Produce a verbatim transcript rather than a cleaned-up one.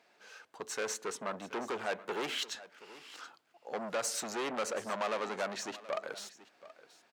Prozess, dass man die Dunkelheit bricht, um das zu sehen, was eigentlich normalerweise gar nicht sichtbar ist.